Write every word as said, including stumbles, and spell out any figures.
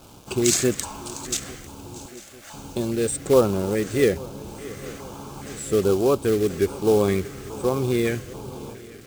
located in this corner right here. So the water would be flowing from here